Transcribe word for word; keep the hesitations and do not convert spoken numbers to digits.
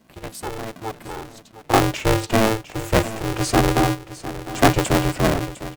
Podcast on Tuesday, the fifth of December, twenty twenty-three.